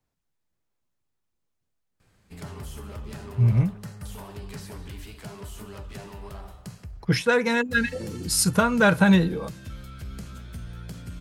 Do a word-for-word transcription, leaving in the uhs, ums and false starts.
Hı hı. Kuşlar genelde hani standart hani